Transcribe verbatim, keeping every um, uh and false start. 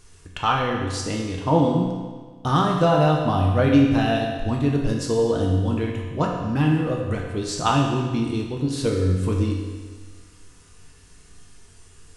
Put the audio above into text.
Tired of staying at home, I got out my writing pad, pointed a pencil, and wondered what manner of breakfast I would be able to serve for the